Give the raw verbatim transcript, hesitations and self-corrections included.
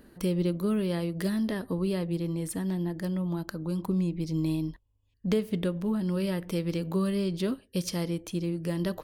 atebire gooro ya Uganda obu yabaire nezaana na Ghana omu mwaka gw'enkumi ibiri n'ena. David Obuwa niwe yatebire gooro egyo ekyareetiire Uganda